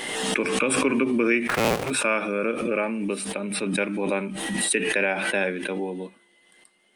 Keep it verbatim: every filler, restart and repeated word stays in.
Туртас курдук быһый сааһыары ыран быстан сылдьар буолан ситтэрээхтээбитэ буолуо